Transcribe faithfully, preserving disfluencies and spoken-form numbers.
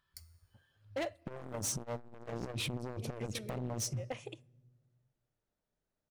Olmasın. Allah'ın işimizi ortaya çıkarmasın.